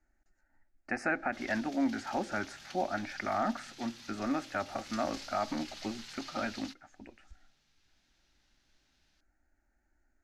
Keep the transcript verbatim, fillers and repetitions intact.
Deshalb hat die Änderung des Haushaltsvoranschlags und besonders der Personalausgaben große Zurückhaltung erfordert.